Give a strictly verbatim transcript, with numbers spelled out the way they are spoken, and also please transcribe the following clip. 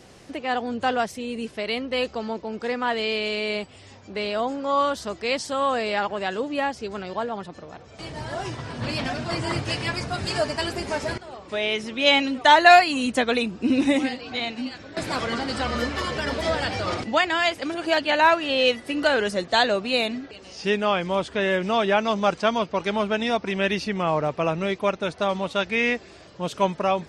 Que haga un talo así diferente, como con crema de, de hongos o queso, eh, algo de alubias y bueno, igual vamos a probar. Oye, ¿no me podéis decir qué, qué habéis comido? ¿Qué tal lo estáis pasando? Pues bien, un talo y chacolín. Vale, bien. ¿Cómo está? Porque nos han dicho algo un poco caro, un poco barato. Bueno, es, hemos cogido aquí al lado y cinco euros el talo, bien. Sí, no, hemos que no, ya nos marchamos porque hemos venido a primerísima hora. Para las nueve y cuarto estábamos aquí, hemos comprado